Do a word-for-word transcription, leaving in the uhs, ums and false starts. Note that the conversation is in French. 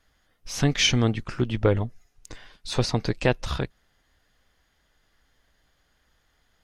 cinq chemin du Clos du Ballon, soixante-quatre